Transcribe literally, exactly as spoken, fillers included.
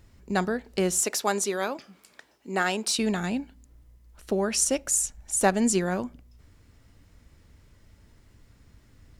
number is six one zero, nine two nine, four six seven zero.